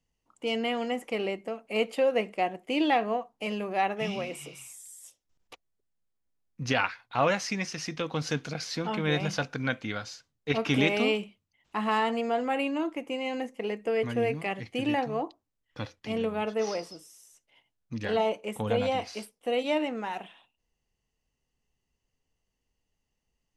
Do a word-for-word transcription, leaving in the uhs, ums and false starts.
Tiene un esqueleto hecho de cartílago en lugar de huesos. Ya, ahora sí necesito concentración que me des las Ok, alternativas. ok. Esqueleto, Ajá, animal marino que tiene un esqueleto hecho de marino, esqueleto, cartílago en cartílago. lugar de huesos. Ya, La como la estrella, nariz. estrella de mar.